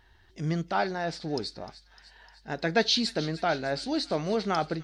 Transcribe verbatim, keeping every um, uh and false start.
ментальное свойство. Тогда чисто ментальное свойство можно определить